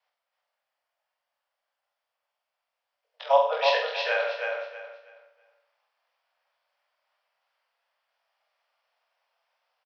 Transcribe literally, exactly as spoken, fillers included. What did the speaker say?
Tatlı bir şey, bir şeyler, bir şeyler, bir şeyler.